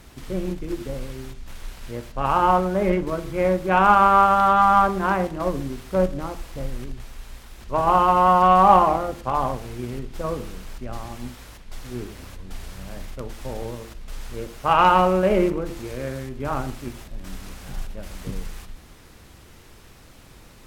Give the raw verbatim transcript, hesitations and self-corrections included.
sing today. If Polly was here, John, I know you could not say, for Polly is so rich, John, you know so poor. If Polly was here, John, she'd send you out of the door.